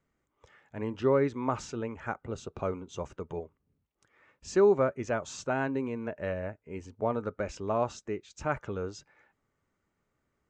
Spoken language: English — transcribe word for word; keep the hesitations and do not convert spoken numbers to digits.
and enjoys muscling hapless opponents off the ball. Silva is outstanding in the air, is one of the best last-ditch tacklers